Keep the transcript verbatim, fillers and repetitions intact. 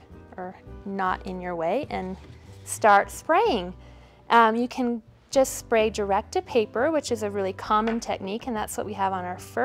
or not in your way and start spraying. Um, you can just spray direct to paper, which is a really common technique, and that's what we have on our first